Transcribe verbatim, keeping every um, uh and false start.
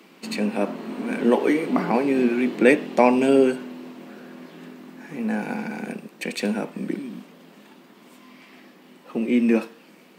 Trường hợp lỗi báo như replace toner hay là trường hợp bị không in được